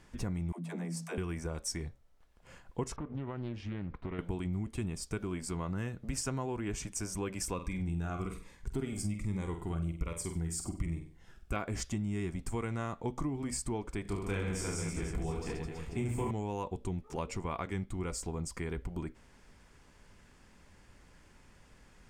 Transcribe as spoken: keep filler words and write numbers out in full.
deťami nútenej sterilizácie. Odškodňovanie žien, ktoré boli nútene sterilizované, by sa malo riešiť cez legislatívny návrh, ktorý vznikne na rokovaní pracovnej skupiny. Tá ešte nie je vytvorená, okrúhly stôl k tejto téme sa zíde po lete. Informovala o tom tlačová agentúra Slovenskej republiky.